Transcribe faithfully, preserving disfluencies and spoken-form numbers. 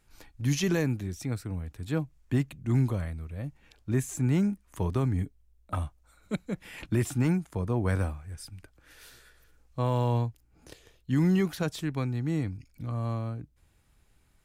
뉴질랜드 싱어송라이터죠. 빅 룽가의 노래 Listening for the mu- 아, Listening for the weather였습니다. 어, 육육사칠 번님이 어,